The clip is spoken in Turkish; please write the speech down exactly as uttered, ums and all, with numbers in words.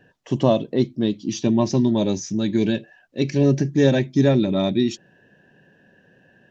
tutar, ekmek, işte masa numarasına göre ekrana tıklayarak girerler abi.